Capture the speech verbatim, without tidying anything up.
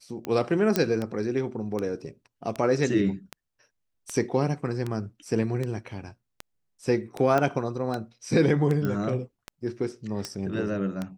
Su- o sea, primero se le desapareció el hijo por un boleo de tiempo. Aparece el hijo. Sí. Se cuadra con ese man. Se le muere en la cara. Se cuadra con otro man. Se le muere en la cara. Ajá. Y después, no estoy Es verdad, es embarazada. verdad.